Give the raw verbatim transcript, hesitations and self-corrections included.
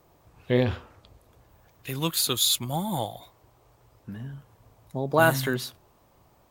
Yeah. They look so small. Yeah. Little blasters.